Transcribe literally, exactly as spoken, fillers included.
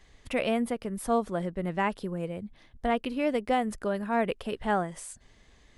After Anzac and Suvla had been evacuated, but I could hear the guns going hard at Cape Helles.